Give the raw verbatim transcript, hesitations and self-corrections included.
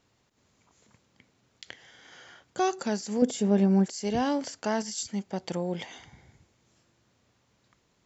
как озвучивали мультсериал сказочный патруль